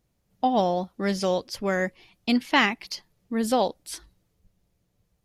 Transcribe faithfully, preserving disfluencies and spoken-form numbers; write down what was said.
All results were, in fact, results.